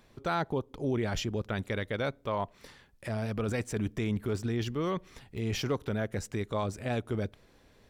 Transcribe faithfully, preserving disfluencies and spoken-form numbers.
Tehát ott óriási botrány kerekedett a ebből az egyszerű tényközlésből, és rögtön elkezdték az elkövet